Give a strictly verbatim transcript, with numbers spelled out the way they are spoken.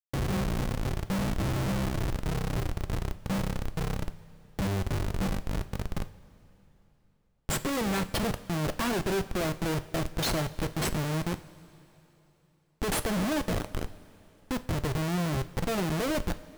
Stina tröttnar aldrig på att leta efter saker på stranden. Tills den här dagen hittade hon en trådlåda